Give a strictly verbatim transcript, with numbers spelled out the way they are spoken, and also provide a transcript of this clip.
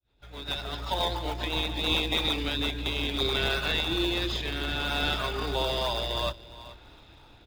أخاه في دين الملك إلا أن يشاء الله